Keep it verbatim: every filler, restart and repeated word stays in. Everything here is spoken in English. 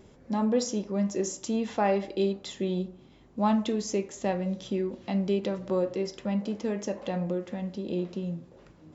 Number sequence is T five eight three one two six seven Q and date of birth is twenty-third September twenty eighteen.